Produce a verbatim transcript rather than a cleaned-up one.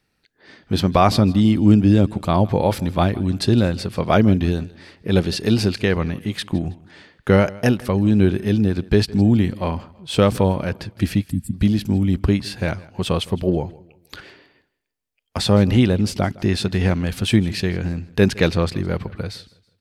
Hvis man bare sådan lige uden videre kunne grave på offentlig vej uden tilladelse fra vejmyndigheden, eller hvis elselskaberne ikke skulle gøre alt for at udnytte elnettet bedst muligt og sørge for, at vi fik den billigst mulige pris her hos os forbrugere. Og så en helt anden snak, det er så det her med forsyningssikkerheden. Den skal altså også lige være på plads.